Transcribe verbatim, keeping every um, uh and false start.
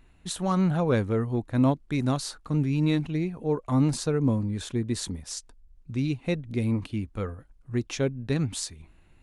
is one, however, who cannot be thus conveniently or unceremoniously dismissed: the head gamekeeper, Richard Dempsey.